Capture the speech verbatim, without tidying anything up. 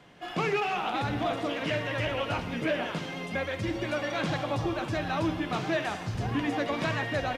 Ay, vos sos creyente que rodaste mi pena. Me metiste y lo negaste como Judas en la última cena. Viniste con ganas de dar